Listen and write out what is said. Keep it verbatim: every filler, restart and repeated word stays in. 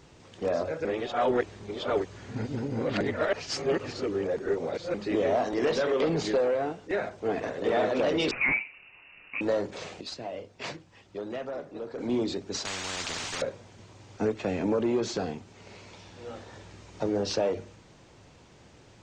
Ja. En toen is ouder, is ouder. Yeah, and this in stereo? Yeah. Right. Yeah, and then you, and then you say, you'll never look at music the same way again. Okay, and what are you saying? I'm going to say,